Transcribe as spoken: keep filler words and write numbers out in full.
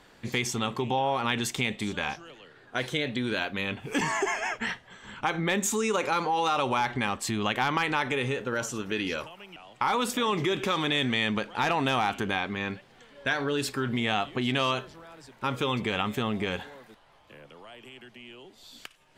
face the knuckleball, and I just can't do that. I can't do that, man. I'm mentally, like, I'm all out of whack now, too. Like, I might not get a hit the rest of the video. I was feeling good coming in, man, but I don't know after that, man. That really screwed me up. But you know what? I'm feeling good. I'm feeling good.